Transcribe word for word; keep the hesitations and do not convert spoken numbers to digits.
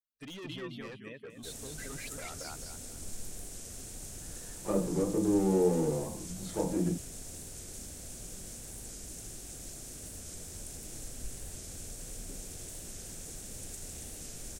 Tria geométrica dos contrastes. Cara, tu gosta do... dos copos de...